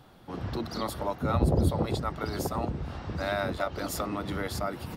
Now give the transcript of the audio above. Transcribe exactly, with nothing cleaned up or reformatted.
tudo que nós colocamos, principalmente na preleção, né, já pensando no adversário que